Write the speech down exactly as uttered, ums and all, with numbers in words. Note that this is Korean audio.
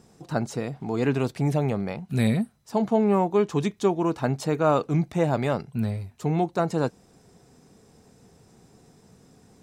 단체, 뭐 예를 들어서 빙상연맹, 네. 성폭력을 조직적으로 단체가 은폐하면 네. 종목 단체